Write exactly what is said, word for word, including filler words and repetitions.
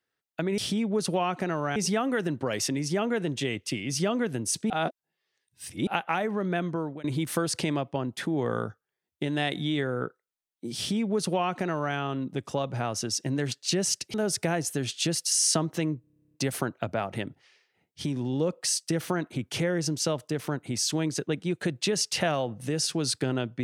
I mean, he was walking around. He's younger than Bryson. He's younger than J T. He's younger than Speed. Uh, I, I remember when he first came up on tour in that year, he was walking around the clubhouses, and there's just those guys, there's just something different about him. He looks different. He carries himself different. He swings it. Like, you could just tell this was going to be